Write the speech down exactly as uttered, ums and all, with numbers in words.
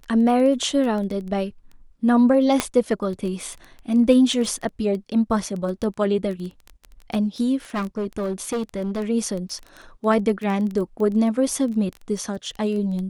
A marriage surrounded by numberless difficulties and dangers appeared impossible to Polidori, and he frankly told Satan the reasons why the Grand Duke would never submit to such a union.